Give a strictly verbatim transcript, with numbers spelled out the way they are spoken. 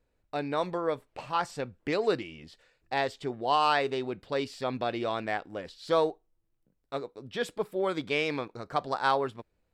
a number of possibilities as to why they would place somebody on that list. So uh, just before the game, a, a couple of hours before,